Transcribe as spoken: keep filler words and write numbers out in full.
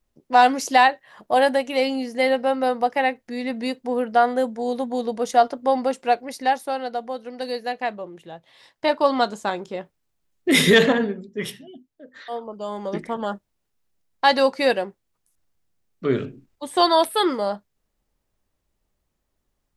Varmışlar. Oradakilerin yüzlerine bön bön bakarak büyülü büyük buhurdanlığı buğulu buğulu boşaltıp bomboş bırakmışlar. Sonra da Bodrum'da gözden kaybolmuşlar. Pek olmadı sanki. Yani bir tık. Olmadı olmadı bir tık. tamam. Hadi okuyorum. Buyurun. Bu son olsun mu?